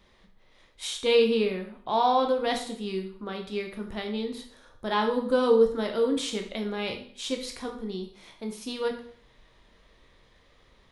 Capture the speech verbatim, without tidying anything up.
Stay here, all the rest of you, my dear companions, but I will go with my own ship and my ship's company and see what